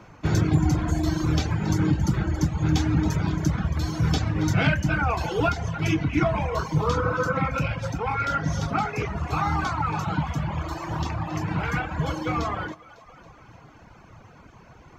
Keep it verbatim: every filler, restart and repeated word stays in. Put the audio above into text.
And now, let's meet your Providence Flyer starting five. At Woodguard.